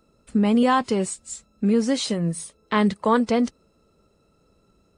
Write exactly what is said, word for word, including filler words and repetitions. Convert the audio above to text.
Many artists, musicians, and content